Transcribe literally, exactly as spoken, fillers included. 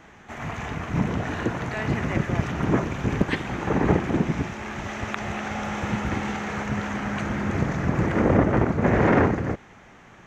떨어져야 될 것 같아요.